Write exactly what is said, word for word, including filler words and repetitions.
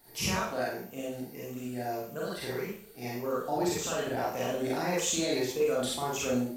chaplain in, in the uh, military, and we're always excited about that. And the I F C A is big on sponsoring